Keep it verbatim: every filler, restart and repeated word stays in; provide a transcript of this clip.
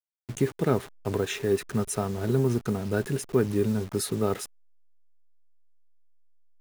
Каких прав, обращаясь к национальному законодательству отдельных государств.